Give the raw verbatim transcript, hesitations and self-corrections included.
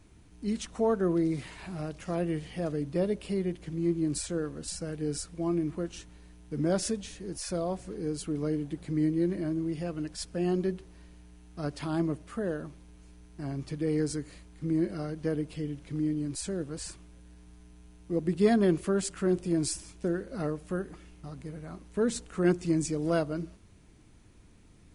Each quarter we uh, try to have a dedicated communion service, that is one in which the message itself is related to communion, and we have an expanded uh, time of prayer. And today is a commun- uh, dedicated communion service. We'll begin in First Corinthians, thir- uh, for, I'll get it out, First Corinthians eleven.